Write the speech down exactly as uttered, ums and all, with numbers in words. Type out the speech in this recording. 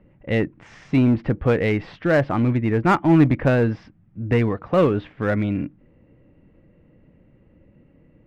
it seems to put a stress on movie theaters, not only because they were closed for, I mean,